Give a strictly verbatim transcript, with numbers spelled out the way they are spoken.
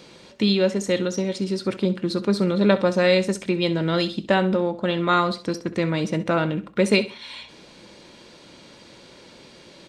activas y hacer los ejercicios, porque incluso pues uno se la pasa es escribiendo, ¿no? Digitando con el mouse y todo este tema ahí sentado en el P C.